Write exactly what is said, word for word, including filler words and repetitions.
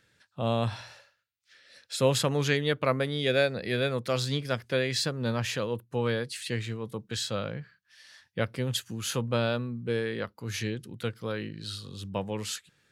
Uh, z toho samozřejmě pramení jeden, jeden otazník, na který jsem nenašel odpověď v těch životopisech. Jakým způsobem by jako Žid uteklej z, z Bavorska